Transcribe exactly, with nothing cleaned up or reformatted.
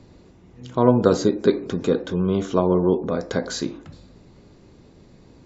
How Long Does IT Take to get to Mayflower Road By Taxi?